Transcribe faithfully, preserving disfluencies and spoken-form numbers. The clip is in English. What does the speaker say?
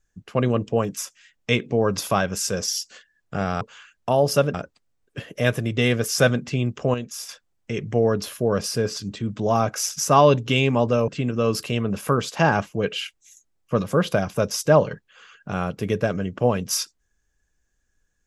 twenty-one points, eight boards, five assists. Uh, all seven. Uh, Anthony Davis, seventeen points, eight boards, four assists, and two blocks. Solid game, although fifteen of those came in the first half, which for the first half, that's stellar uh, to get that many points.